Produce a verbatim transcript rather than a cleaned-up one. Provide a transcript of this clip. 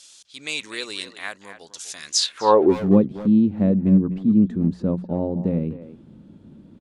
He made really an admirable defense, for it was what he had been repeating to himself all day.